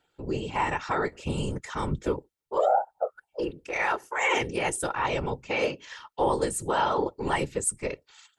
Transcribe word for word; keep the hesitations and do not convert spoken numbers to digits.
we had a hurricane come through. Ooh, hey, girlfriend. Yes, yeah, so I am okay. All is well. Life is good.